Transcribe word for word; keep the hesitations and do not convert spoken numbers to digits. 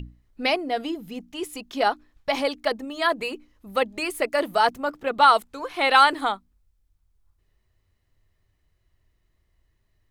ਮੈਂ ਨਵੀਂ ਵਿੱਤੀ ਸਿੱਖਿਆ ਪਹਿਲਕਦਮੀਆਂ ਦੇ ਵੱਡੇ ਸਕਰਵਾਤਮਕ ਪ੍ਰਭਾਵ ਤੋਂ ਹੈਰਾਨ ਹਾਂ।